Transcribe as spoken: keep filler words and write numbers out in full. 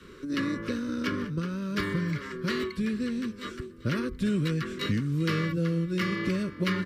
My friend, I do it, I do it. You will only get one